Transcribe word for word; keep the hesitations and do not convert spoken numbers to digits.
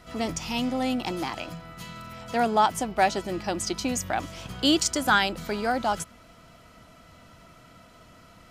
prevent tangling and matting. There are lots of brushes and combs to choose from, each designed for your dog's